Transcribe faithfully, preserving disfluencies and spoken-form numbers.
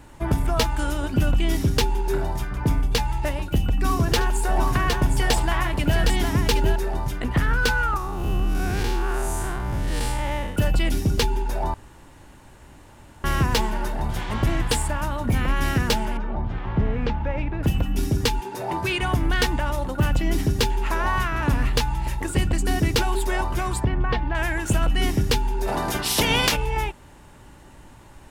So good looking. Hey, going out so high, just like an oven. And I'll touch it. And it's all mine. Hey, baby. And we don't mind all the watching. Hi. Cause if they study close, real close, they might learn something. She